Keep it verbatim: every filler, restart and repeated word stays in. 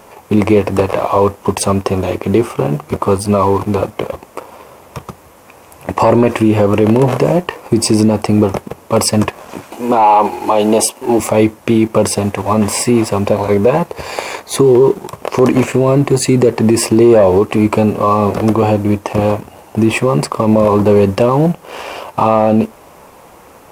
we'll get that output something like different, because now that uh, format we have removed that, which is nothing but percent uh, minus five p percent one c, something like that. So for if you want to see that this layout, you can uh, go ahead with uh, these ones, come all the way down, and